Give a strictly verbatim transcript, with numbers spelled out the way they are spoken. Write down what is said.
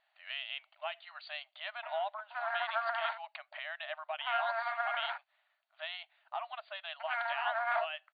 And, and like you were saying, given Auburn's remaining schedule compared to everybody else, I mean, they, I don't want to say they lucked out, but